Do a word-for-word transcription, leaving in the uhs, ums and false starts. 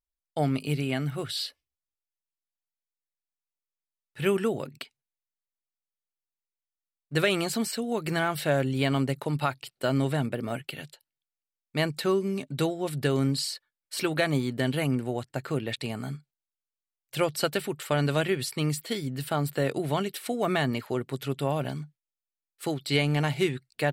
Om Irene Huss. Prolog. Det var ingen som såg när han föll genom det kompakta novembermörkret. Med en tung, dov duns slog han i den regnvåta kullerstenen. Trots att det fortfarande var rusningstid fanns det ovanligt få människor på trottoaren. Fotgängarna hukade